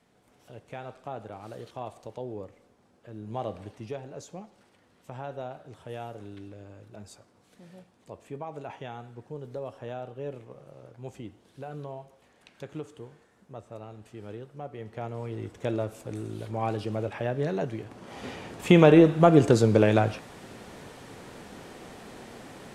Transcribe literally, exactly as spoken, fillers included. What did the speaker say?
كانت قادرة على إيقاف تطور المرض باتجاه الأسوأ، فهذا الخيار الأنسب. طب في بعض الأحيان بكون الدواء خيار غير مفيد، لأنه تكلفته مثلا في مريض ما بإمكانه يتكلف المعالجة مدى الحياة بها الأدوية، في مريض ما بيلتزم بالعلاج،